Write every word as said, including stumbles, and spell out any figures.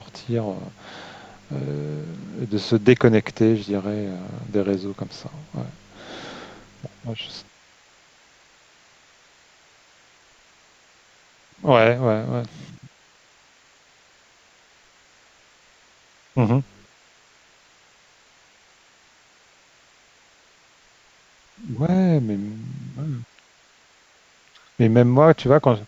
sortir, euh, et de se déconnecter, je dirais, euh, des réseaux comme ça. Ouais. Bon, moi, je- ouais, ouais, ouais. Mhm. Ouais, mais, ouais. Mais même moi, tu vois, quand,